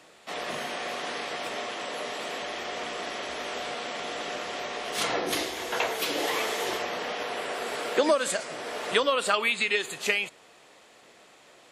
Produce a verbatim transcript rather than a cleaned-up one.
You'll notice, you'll notice how easy it is to change